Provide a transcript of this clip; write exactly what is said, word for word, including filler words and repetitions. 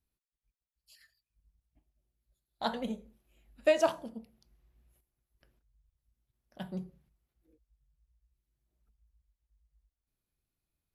아니, 왜 자꾸, 아니,